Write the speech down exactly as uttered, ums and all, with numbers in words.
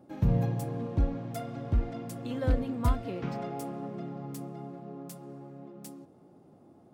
E-learning market.